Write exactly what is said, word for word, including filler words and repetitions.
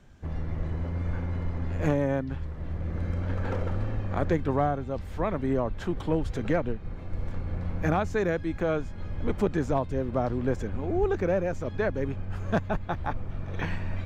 And I think the riders up front of me are too close together. And I say that because, let me put this out to everybody who listens. Oh, look at that ass up there, baby.